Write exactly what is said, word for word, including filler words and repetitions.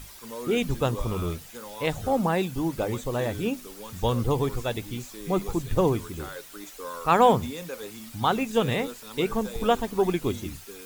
এই দোকানখনলৈ এশ মাইল দূৰ গাড়ী চলাই আহি বন্ধ হৈ থকা দেখি মই ক্ষুব্ধ হৈছিলোঁ, কাৰণ মালিকজনে এইখন খোলা থাকিব বুলি কৈছিল।